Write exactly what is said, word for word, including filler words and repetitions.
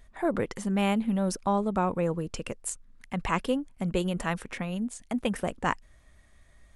Herbert is a man who knows all about railway tickets, and packing, and being in time for trains, and things like that.